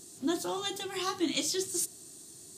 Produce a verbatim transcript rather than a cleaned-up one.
And that's all that's ever happened. It's just the